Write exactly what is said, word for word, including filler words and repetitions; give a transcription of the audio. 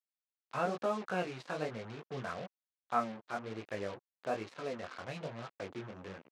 भारताव गारि सालायनायनि उनाव आं आमेरिकायाव गारि सालायनो हानाय नङा बायदि मोनदों।